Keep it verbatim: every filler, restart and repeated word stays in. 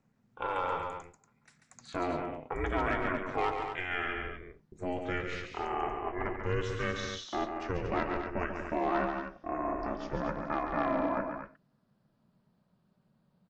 Um, so I'm going to go ahead and clock and voltage. Uh, I'm going to boost this up to eleven point five. Uh, that's what I have now.